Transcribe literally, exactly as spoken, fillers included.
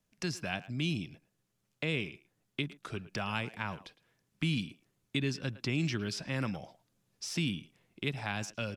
does that mean? A. It could die out. B. It is a dangerous animal. C. It has a